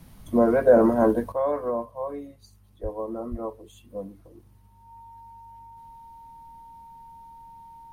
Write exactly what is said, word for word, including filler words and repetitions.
روزمره در محل کار راههایی است که جوانان را پشتیبانی کنیم.